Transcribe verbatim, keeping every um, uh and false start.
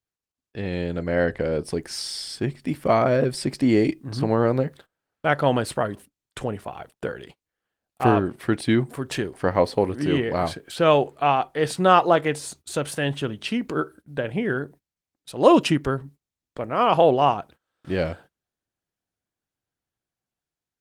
In America, it's like sixty-five, sixty-eight, mm-hmm. somewhere around there. Back home, it's probably twenty-five, thirty. For um, for two? For two. For a household of two. Yeah. Wow. So uh, it's not like it's substantially cheaper than here. It's a little cheaper, but not a whole lot. Yeah.